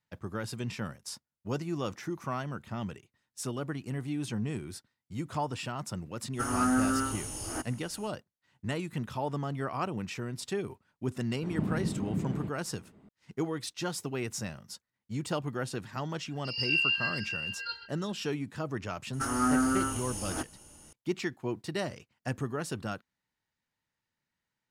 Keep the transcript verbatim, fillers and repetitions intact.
At Progressive Insurance, whether you love true crime or comedy, celebrity interviews or news, you call the shots on what's in your podcast queue. And guess what? Now you can call them on your auto insurance too with the Name Your Price tool from Progressive. It works just the way it sounds. You tell Progressive how much you want to pay for car insurance, and they'll show you coverage options that fit your budget. Get your quote today at Progressive dot com.